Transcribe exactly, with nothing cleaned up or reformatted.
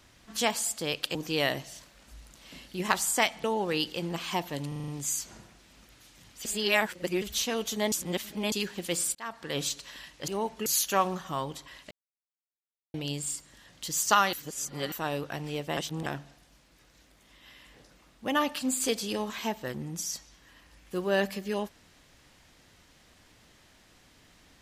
majestic in the earth. You have set glory in the heavens. The earth with your children and sniffness you have established as your stronghold, enemies, to silence the foe and the avenger. When I consider your heavens, the work of your